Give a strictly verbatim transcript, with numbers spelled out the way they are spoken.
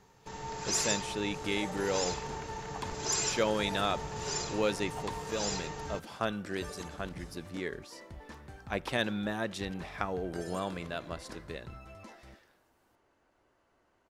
essentially Gabriel showing up was a fulfillment of hundreds and hundreds of years. I can't imagine how overwhelming that must have been.